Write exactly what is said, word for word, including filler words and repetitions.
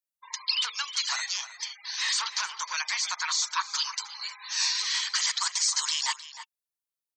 Non ti fare niente, soltanto quella che è stata la spacco in due. Quella tua testolina